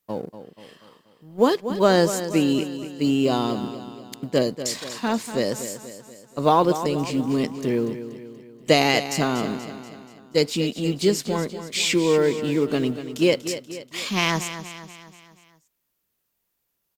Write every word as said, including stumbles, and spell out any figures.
What was the the um the toughest of all the things you went through that um that you you just weren't sure you were going to get past